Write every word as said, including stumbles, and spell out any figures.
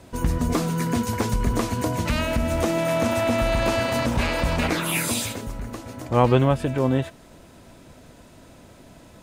Alors Benoît, cette journée,